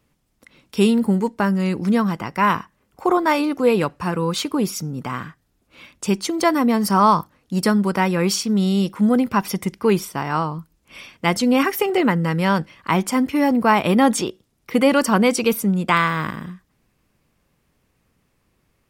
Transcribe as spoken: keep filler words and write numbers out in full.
개인 공부방을 운영하다가 코로나십구의 여파로 쉬고 있습니다. 재충전하면서 이전보다 열심히 굿모닝 팝스 듣고 있어요. 나중에 학생들 만나면 알찬 표현과 에너지 그대로 전해주겠습니다.